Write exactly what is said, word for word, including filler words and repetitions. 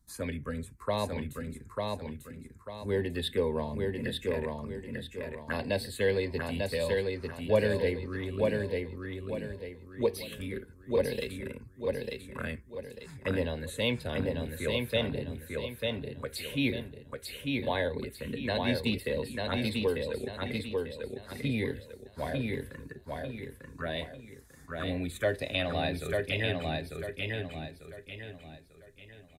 Somebody brings a problem. Somebody brings a problem. Where did this go wrong? Where did this go wrong? Where did this go wrong? Not necessarily the details. Necessarily the details. What are they really? What are they really? What are they really? What's here? What are they saying? What are they saying? Right. What are they? And then on the same time, and then on the same time, you feel offended. What's here? What's here? Why are we offended? Not these details. Not these words that will. Not these words that will come here. Why are we offended? Why are we offended? Right. Right. And when we start to analyze, start to analyze those, analyze those, analyze those, analyze those.